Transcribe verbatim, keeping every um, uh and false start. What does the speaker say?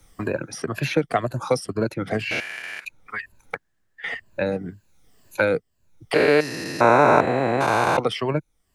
يعني بس ما فيش شركه عامه خاصه دلوقتي ما فيهاش. آم، ف تخلص شغلك